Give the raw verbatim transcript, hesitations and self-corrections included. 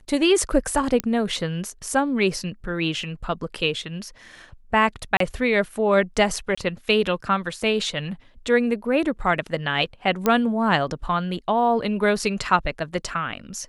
To these quixotic notions, some recent Parisian publications, backed by three or four desperate and fatal conversation, during the greater part of the night had run wild upon the all-engrossing topic of the times.